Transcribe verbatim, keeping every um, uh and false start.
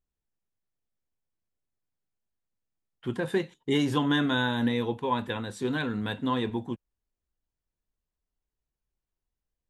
Tout à fait. Et ils ont même un aéroport international. Maintenant, il y a beaucoup